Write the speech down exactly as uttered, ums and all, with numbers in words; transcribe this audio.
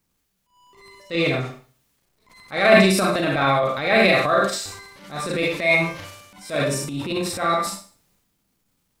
So, you know. I gotta do something about... I gotta get hearts. That's a big thing. So this beeping stops.